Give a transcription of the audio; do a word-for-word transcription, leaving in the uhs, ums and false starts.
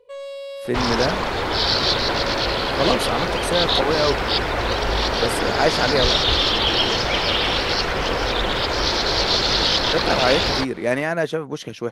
الفيلم ده خلاص عملت شخصية قوية أوي، بس عايش عليها بقى. بيطلع حاجات كتير، يعني أنا شايف بوشكاش وحش.